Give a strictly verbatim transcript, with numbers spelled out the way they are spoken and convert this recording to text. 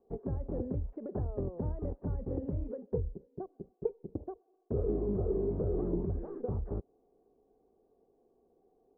It's nice and neat, keep it up. Time is time to leave and tick tock, tick tock. Boom, boom, boom.